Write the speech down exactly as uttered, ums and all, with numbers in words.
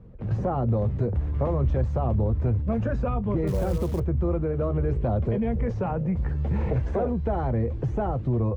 Sadot, però non c'è Sabot. Non c'è Sabot. Che è il santo protettore delle donne d'estate. E neanche Sadik. Salutare Saturo,